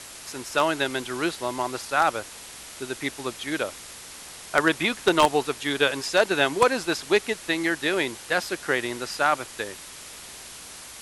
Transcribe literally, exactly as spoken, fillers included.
and selling them in Jerusalem on the Sabbath to the people of Judah. I rebuked the nobles of Judah and said to them, "What is this wicked thing you're doing, desecrating the Sabbath day?"